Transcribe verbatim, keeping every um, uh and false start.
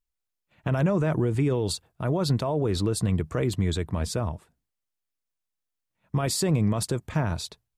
And I know that reveals I wasn't always listening to praise music myself. My singing must have passed,